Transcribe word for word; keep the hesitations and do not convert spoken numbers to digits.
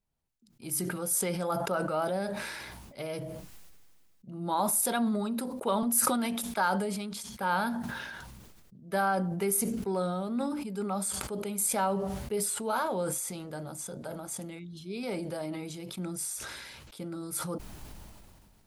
Isso que você relatou agora é, mostra muito o quão desconectado a gente está da, desse plano e do nosso potencial pessoal, assim, da nossa, da nossa energia e da energia que nos, que nos